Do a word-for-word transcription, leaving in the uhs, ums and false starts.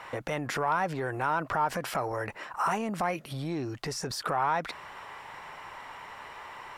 and drive your nonprofit forward, I invite you to subscribe